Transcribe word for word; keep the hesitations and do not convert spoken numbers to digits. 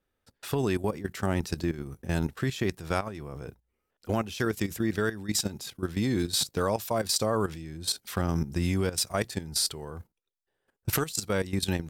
fully what you're trying to do and appreciate the value of it. I wanted to share with you three very recent reviews. They're all five-star reviews from the U S iTunes store. The first is by a user named